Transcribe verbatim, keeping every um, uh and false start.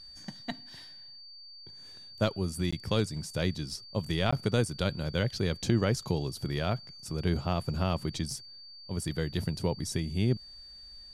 That was the closing stages of the Arc. For those that don't know, they actually have two race callers for the Arc. So they do half and half, which is obviously very different to what we see here.